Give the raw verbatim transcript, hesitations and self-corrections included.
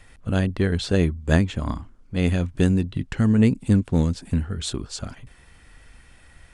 but I dare say Bagshaw may have been the determining influence in her suicide.